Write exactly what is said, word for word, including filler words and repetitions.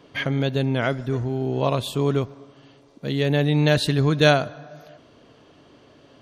محمدًا عبده ورسوله بين للناس الهدى